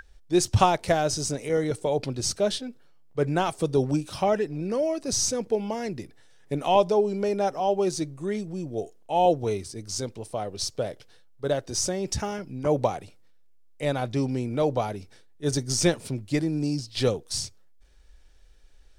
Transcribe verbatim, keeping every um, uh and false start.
This podcast is an area for open discussion, but not for the weak-hearted nor the simple-minded. And although we may not always agree, we will always exemplify respect. But at the same time, nobody, and I do mean nobody, is exempt from getting these jokes.